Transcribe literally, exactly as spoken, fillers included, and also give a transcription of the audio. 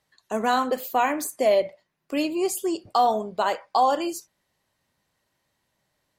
Around a farmstead previously owned by Otis